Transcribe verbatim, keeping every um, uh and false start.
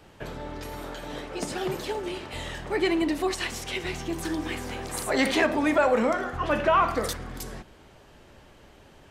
He's trying to kill me. We're getting a divorce. I just came back to get some of my things. Oh, you can't believe I would hurt her? I'm a doctor.